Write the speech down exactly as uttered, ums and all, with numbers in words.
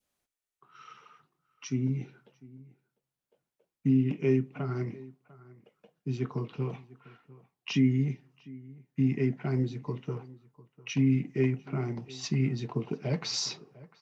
G B A prime is equal to G B A prime is equal to G A prime C is equal to X.